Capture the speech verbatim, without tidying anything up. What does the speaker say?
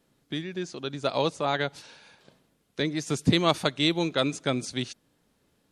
Bildes oder dieser Aussage, denke ich, ist das Thema Vergebung ganz, ganz wichtig.